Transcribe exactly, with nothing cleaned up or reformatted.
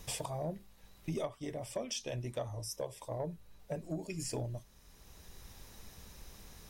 Hausdorf-Raum, wie auch jeder vollständige Hausdorf-Raum, ein Uri-Sohn.